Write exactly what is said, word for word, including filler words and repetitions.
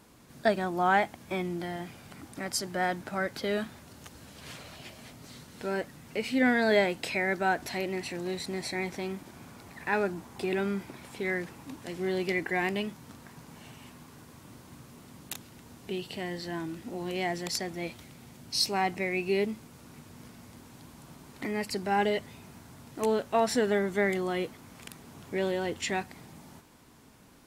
like a lot, and uh, that's a bad part too. But if you don't really like care about tightness or looseness or anything, I would get them if you're like really good at grinding. Because, um, well, yeah, as I said, they slide very good. And that's about it. Also, they're very light, really light truck.